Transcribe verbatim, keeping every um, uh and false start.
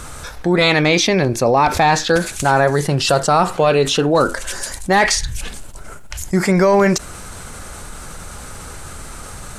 boot animation, and it's a lot faster. Not everything shuts off, but it should work. Next, you can go into